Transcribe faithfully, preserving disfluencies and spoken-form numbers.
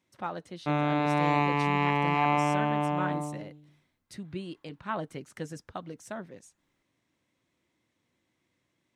politicians understand that you have to have a servant's mindset to be in politics because it's public service.